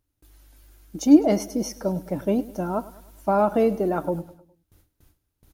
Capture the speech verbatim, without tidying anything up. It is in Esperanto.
Ĝi estis konkerita fare de la romianoj.